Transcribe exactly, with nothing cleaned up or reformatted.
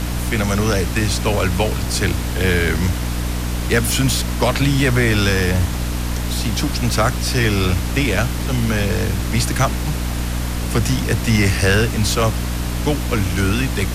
finder man ud af, at det står alvorligt til. Øh, jeg synes godt lige, jeg vil øh, sige tusind tak til D R, som øh, viste kampen, fordi at de havde en så god og lødig dækning